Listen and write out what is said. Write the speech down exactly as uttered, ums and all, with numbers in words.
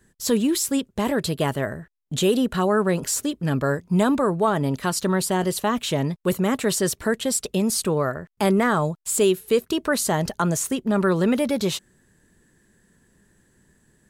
so you sleep better together. J D Power ranks Sleep Number number one in customer satisfaction with mattresses purchased in-store. And now, save fifty percent on the Sleep Number limited edition.